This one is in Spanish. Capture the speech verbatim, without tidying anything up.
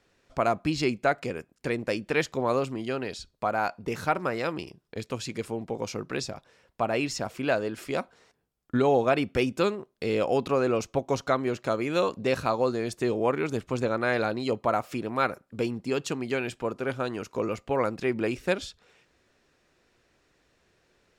Para P J Tucker, treinta y tres coma dos millones para dejar Miami. Esto sí que fue un poco sorpresa. Para irse a Filadelfia. Luego Gary Payton, eh, otro de los pocos cambios que ha habido, deja a Golden State Warriors después de ganar el anillo para firmar veintiocho millones por tres años con los Portland Trail Blazers.